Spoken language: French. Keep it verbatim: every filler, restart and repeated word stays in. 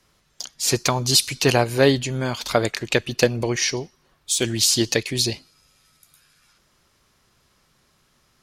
S'étant disputé la veille du meurtre avec le capitaine Bruchot, celui-ci est accusé.